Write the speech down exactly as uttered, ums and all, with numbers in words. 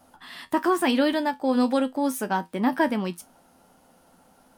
高尾山いろいろなこう登るコースがあって、中でも一